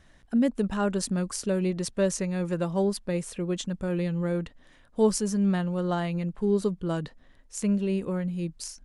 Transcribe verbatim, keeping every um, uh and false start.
Amid the powder smoke slowly dispersing over the whole space through which Napoleon rode, horses and men were lying in pools of blood, singly or in heaps.